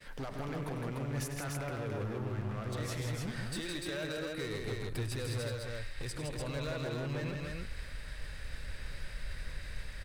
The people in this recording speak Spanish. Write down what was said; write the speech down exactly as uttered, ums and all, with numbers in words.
La ponen como en un estándar de volumen, ¿no? Sí, sí, sí, sí, literal, es lo que, que te decía, o sea, es como ponerla al volumen